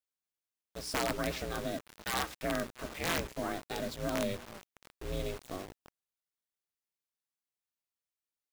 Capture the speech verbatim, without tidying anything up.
the celebration of it after preparing for it that is really meaningful.